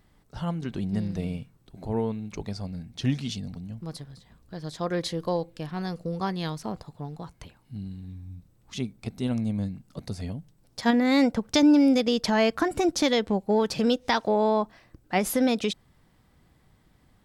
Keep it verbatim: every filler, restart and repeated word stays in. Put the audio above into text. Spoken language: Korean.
사람들도 있는데 음. 또 그런 쪽에서는 즐기시는군요. 맞아요, 맞아요. 그래서 저를 즐겁게 하는 공간이어서 더 그런 것 같아요. 음, 혹시 개띠랑님은 어떠세요? 저는 독자님들이 저의 컨텐츠를 보고 재밌다고 말씀해 주시